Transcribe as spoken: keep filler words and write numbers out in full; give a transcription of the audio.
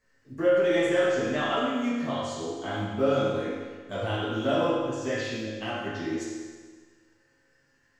Brentford against Everton. Now, only Newcastle and Burnley have had lower possession averages